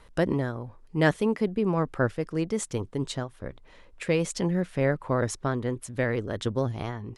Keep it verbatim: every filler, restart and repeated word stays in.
But no, nothing could be more perfectly distinct than Chelford, traced in her fair correspondent's very legible hand.